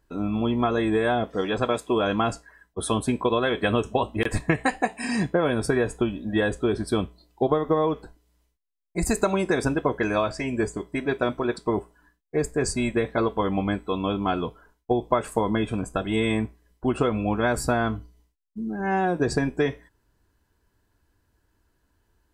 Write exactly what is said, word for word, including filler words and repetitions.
muy mala idea, pero ya sabrás tú. Además, pues son cinco dólares, ya no es budget. Pero bueno, eso ya es tu, ya es tu decisión. Overgrowth. Este está muy interesante porque le hace indestructible también por el X-Proof. Este sí, déjalo por el momento, no es malo. Full Patch Formation está bien. Pulso de Murasa, ah, decente.